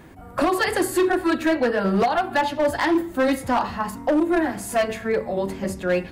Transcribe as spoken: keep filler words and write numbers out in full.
Coleslaw is a superfood drink with a lot of vegetables and fruits that has over a century-old history.